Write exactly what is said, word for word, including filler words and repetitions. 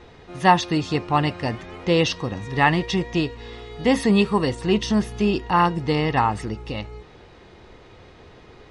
zašto ih je ponekad teško razgraničiti, gde su njihove sličnosti, a gde razlike.